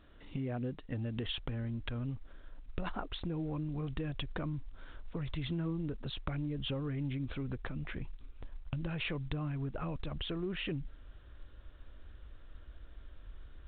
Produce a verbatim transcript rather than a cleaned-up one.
he added in a despairing tone. "Perhaps no one will dare to come, for it is known that the Spaniards are ranging through the country, and I shall die without absolution."